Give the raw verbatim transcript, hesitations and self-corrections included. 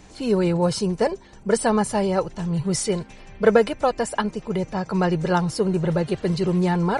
V O A Washington, bersama saya Utami Husin. Berbagai protes anti kudeta kembali berlangsung di berbagai penjuru Myanmar